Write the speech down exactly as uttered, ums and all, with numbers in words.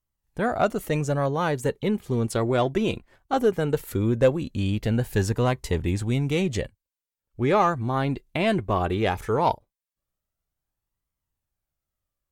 There are other things in our lives that influence our well-being, other than the food that we eat and the physical activities we engage in. We are mind and body after all.